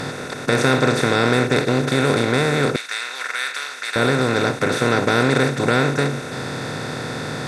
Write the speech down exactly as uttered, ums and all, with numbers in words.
Pesan aproximadamente un kilo y medio y tengo retos virales donde las personas van a mi restaurante